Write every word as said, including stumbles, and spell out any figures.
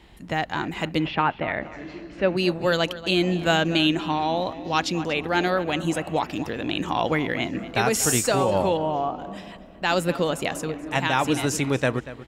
that um, had been shot there. So we were like in the main hall watching Blade Runner when he's like walking through the main hall where you're in. That's it was pretty so cool. cool. That was the coolest, yeah. So and that was the scene with Edward.